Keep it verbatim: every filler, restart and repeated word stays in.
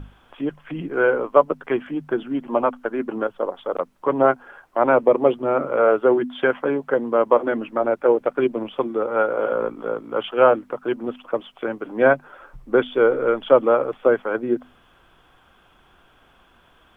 في ضبط كيفيه تزويد المناطق هذه بالماء سبع سنوات. كنا معناها برمجنا زاويه الشافعي، وكان برنامج معناها تو تقريبا وصل الاشغال تقريبا نسبه خمسة وتسعين بالمئة باش ان شاء الله الصيف هذه